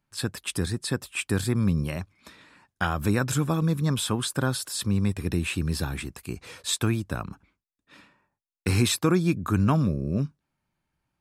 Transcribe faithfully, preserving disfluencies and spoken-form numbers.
čtyřicet čtyři mě a vyjadřoval mi v něm soustrast s mými tehdejšími zážitky. Stojí tam. Historii gnomů